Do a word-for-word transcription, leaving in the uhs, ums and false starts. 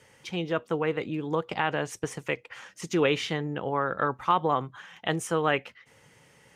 change up the way that you look at a specific situation or or problem. And so like